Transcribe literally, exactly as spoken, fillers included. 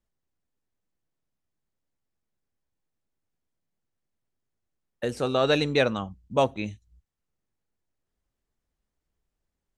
El soldado del invierno, Bucky.